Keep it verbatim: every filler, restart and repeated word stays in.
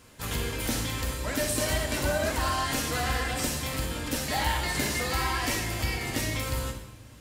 When they said you were high class, that was just a lie.